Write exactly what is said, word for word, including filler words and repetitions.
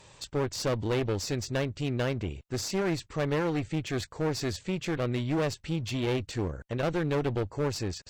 Sports sub-label since nineteen ninety, the series primarily features courses featured on the U S P G A Tour, and other notable courses